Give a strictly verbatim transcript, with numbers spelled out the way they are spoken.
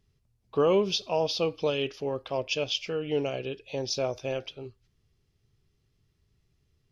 Groves also played for Colchester United and Southampton.